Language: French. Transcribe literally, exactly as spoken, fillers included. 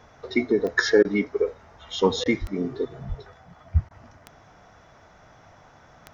Site d'accès libre sur son site internet.